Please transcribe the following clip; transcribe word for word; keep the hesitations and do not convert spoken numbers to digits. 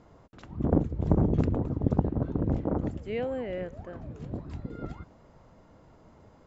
сделай это